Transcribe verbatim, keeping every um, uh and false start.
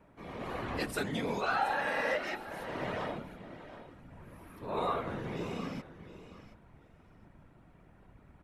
It's a new life for me.